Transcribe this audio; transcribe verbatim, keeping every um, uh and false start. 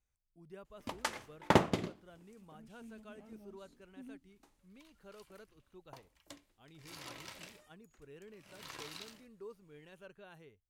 उद्यापासून वर्तमानपत्रांनी माझ्या सकाळची सुरुवात करण्यासाठी मी खरोखरच उत्सुक आहे आणि हे माहिती आणि प्रेरणेचा दैनंदिन डोस मिळण्यासारखं आहे.